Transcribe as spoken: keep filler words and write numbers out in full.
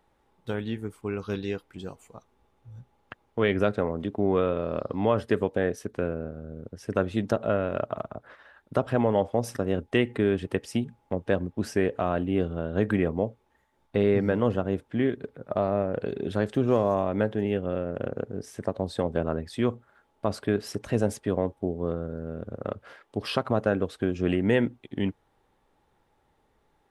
D'un livre, il faut le relire plusieurs fois. Ouais. Oui, exactement. Du coup, euh, moi, je développais cette, euh, cette habitude d'a- euh, d'après mon enfance, c'est-à-dire dès que j'étais petit, mon père me poussait à lire euh, régulièrement. Et Mhm. maintenant, j'arrive plus à, j'arrive toujours à maintenir euh, cette attention vers la lecture parce que c'est très inspirant pour, euh, pour chaque matin lorsque je lis même une